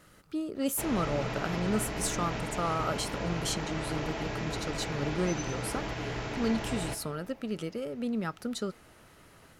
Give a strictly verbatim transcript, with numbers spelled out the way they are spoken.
bir resim var orada. Hani nasıl biz şu anda ta işte on beşinci yüzyıldaki yapılmış çalışmaları görebiliyorsak bundan iki yüz yıl sonra da birileri benim yaptığım çalışmaları